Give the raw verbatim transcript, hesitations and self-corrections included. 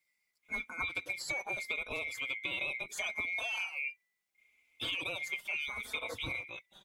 The concerns that it is with a bit of exactly now. Even as the fact that it is